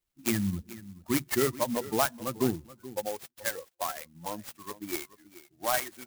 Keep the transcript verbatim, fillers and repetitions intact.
In Creature from the Black Lagoon, the most terrifying monster of the ages, rises